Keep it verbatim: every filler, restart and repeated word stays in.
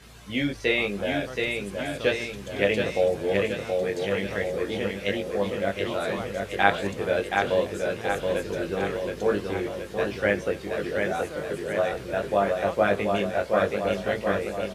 You saying that, you saying that, just getting the ball rolling, getting the ball with strength training, with even any form of exercise, actually develops, actually develops, actually resilience and fortitude that translates to every translates to every life. That's why, that's why I think, that's why I think strength training.